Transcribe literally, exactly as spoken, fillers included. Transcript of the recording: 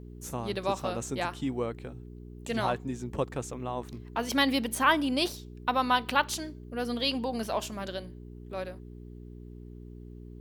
Zahlen, jede Woche. Zahlen. Das sind ja. die Keyworker. Die genau. halten diesen Podcast am Laufen. Also ich meine, wir bezahlen die nicht, aber mal klatschen oder so ein Regenbogen ist auch schon mal drin, Leute.